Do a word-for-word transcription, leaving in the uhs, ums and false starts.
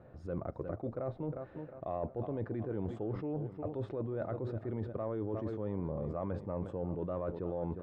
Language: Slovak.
zem ako takú krásnu. A potom je kritérium social a to sleduje, ako sa firmy správajú voči svojim zamestnancom, dodávateľom,